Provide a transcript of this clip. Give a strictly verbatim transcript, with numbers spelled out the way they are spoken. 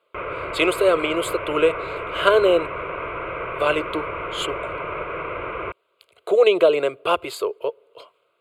Sinusta ja minusta tulee hänen valittu suku. Kuninkaallinen papisto. Oh, oh.